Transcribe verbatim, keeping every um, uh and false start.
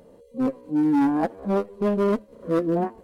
หยุดหนาทุกชนิดทุกละ